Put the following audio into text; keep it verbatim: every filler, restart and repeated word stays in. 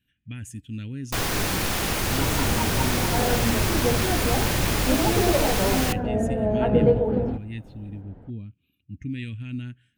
basi tunaweza jinsi imani yetu ilivyokuwa. Mtume Yohana